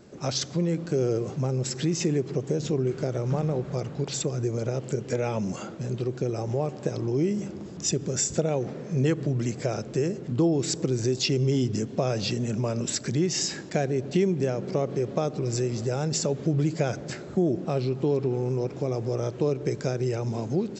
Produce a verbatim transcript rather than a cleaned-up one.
Aș spune că manuscrisele profesorului Caraman au parcurs o adevărată dramă, pentru că la moartea lui se păstrau nepublicate douăsprezece mii de pagini în manuscris, care timp de aproape patruzeci de ani s-au publicat cu ajutorul unor colaboratori pe care i-am avut